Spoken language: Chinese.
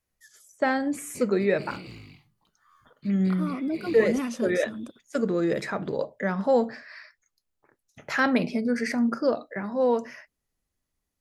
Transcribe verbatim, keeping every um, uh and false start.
三四个月吧。嗯，哦，那跟国对，内还是四个月，很像的。四个多月差不多。然后他每天就是上课，然后